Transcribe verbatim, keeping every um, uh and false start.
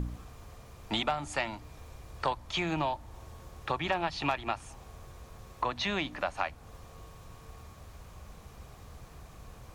にばん線特急の扉が閉まります。ご注意ください。